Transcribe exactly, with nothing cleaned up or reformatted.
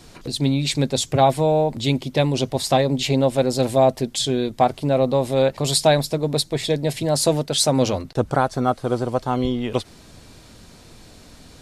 Zmieniliśmy też prawo, dzięki temu, że powstają dzisiaj nowe rezerwaty czy parki narodowe, korzystają z tego bezpośrednio finansowo też samorządy. Te prace nad rezerwatami roz...